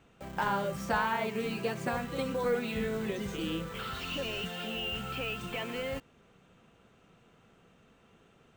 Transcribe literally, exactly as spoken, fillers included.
Outside, we got something for you to see. Take me, take down this.